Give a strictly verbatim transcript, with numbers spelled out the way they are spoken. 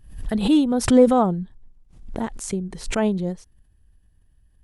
and he must live on. That seemed the strangest.